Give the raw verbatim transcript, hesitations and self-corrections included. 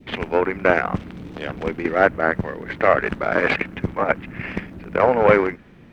We'll vote him down. And we'll be right back where we started by asking too much. So the only way we